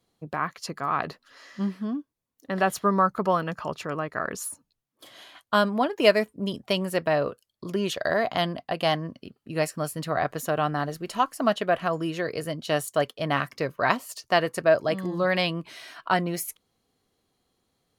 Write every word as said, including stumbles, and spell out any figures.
back to God. Mm-hmm. And that's remarkable in a culture like ours. Um, one of the other neat things about leisure, and again, you guys can listen to our episode on that, is we talk so much about how leisure isn't just like inactive rest, that it's about like mm. learning a new skill